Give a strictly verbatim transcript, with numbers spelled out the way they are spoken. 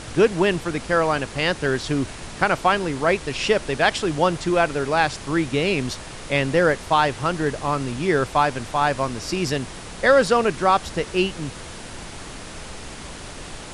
Good win for the Carolina Panthers, who kind of finally right the ship. They've actually won two out of their last three games, and they're at five hundred on the year, five and five on the season. Arizona drops to eight and